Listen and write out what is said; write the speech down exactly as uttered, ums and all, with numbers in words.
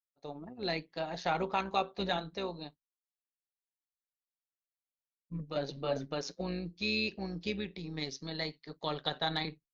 तो मैं लाइक शाहरुख खान को आप तो जानते होंगे। बस बस बस उनकी उनकी भी टीम है इसमें, लाइक कोलकाता नाइट